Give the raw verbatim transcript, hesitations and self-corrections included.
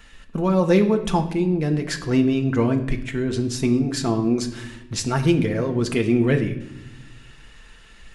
But while they were talking and exclaiming, drawing pictures and singing songs, Miss Nightingale was getting ready.